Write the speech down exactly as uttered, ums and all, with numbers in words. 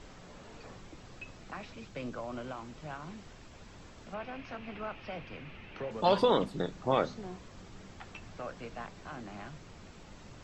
Ashley's been gone a long time. Have I done something to upset him? Probably. あ、そうなんですね。はい。Thought it'd be back home now.